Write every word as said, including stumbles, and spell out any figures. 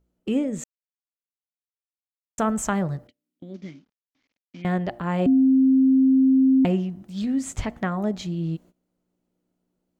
is on silent all day. And I I use technology